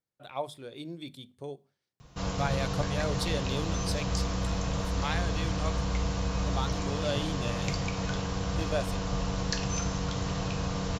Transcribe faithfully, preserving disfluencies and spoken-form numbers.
afsløre, inden vi gik på, var jeg, kom jeg jo til at nævne en ting. Og for mig er det jo nok på mange måder en af, det er i hvert fald